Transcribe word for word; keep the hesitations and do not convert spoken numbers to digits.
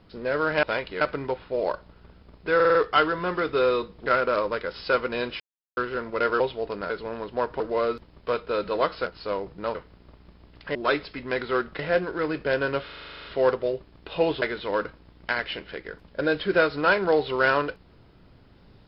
Never had. Thank you. Happened before. There, I remember the guy had a, like a seven-inch version, whatever it was. Well, the nice one was more was, but the deluxe set, so no. And Lightspeed Megazord hadn't really been an affordable pose Megazord action figure. And then two thousand nine rolls around.